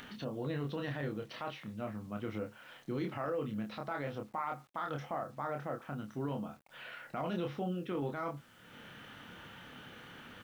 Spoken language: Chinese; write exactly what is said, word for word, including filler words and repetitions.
我跟你说，中间还有个插曲，你知道什么吗？就是有一盘肉里面，它大概是八八个串儿，八个串儿串的猪肉嘛。然后那个风，就我刚刚